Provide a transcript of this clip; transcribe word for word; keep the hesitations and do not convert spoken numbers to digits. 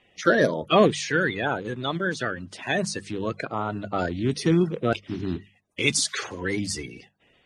trail. Oh, sure. Yeah. The numbers are intense. If you look on uh, YouTube, like, mm-hmm. it's crazy.